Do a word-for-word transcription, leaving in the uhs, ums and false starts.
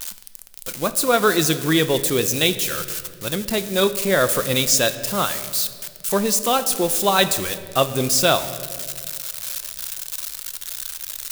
But whatsoever is agreeable to his nature, let him take no care for any set times, for his thoughts will fly to it of themselves.